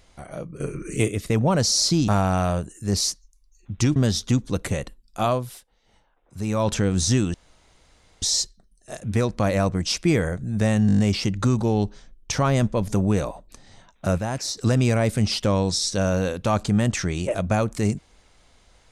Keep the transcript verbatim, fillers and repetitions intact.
uh, if they want to see uh, this Dumas duplicate of the altar of Zeus built by Albert Speer, then they should Google Triumph of the Will. Uh, that's Lemmy Riefenstahl's uh, documentary about the